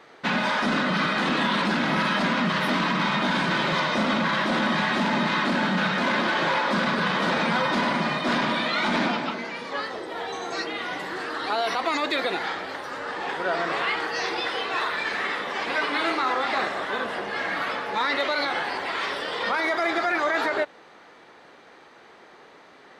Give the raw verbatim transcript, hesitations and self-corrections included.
அதை தப்பா நோத்தி எடுக்கணும். வாங்க பாருங்க, வாங்க பாருங்க, இங்க பாருங்க, ஒரே சட்டை.